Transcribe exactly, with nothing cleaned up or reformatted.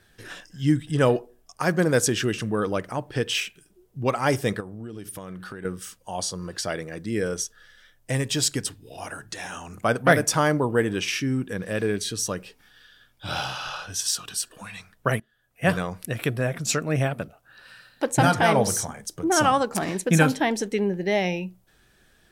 You, you know, I've been in that situation where like I'll pitch what I think are really fun, creative, awesome, exciting ideas, and it just gets watered down. By the, by right. the time we're ready to shoot and edit, it's just like, oh, this is so disappointing. Right. Yeah. You know? That can, that can certainly happen. But sometimes. Not, not all the clients. but Not some. all the clients. But you sometimes know, at the end of the day,